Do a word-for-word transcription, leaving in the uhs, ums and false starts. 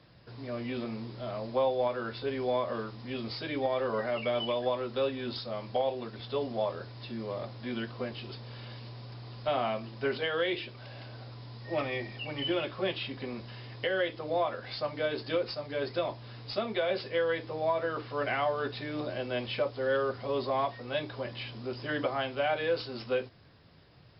you know, using uh, well water or city water, or using city water, or have bad well water, they'll use um, bottled or distilled water to uh, do their quenches. Um, there's aeration. When you, when you're doing a quench, you can aerate the water. Some guys do it, some guys don't. Some guys aerate the water for an hour or two and then shut their air hose off and then quench. The theory behind that is is that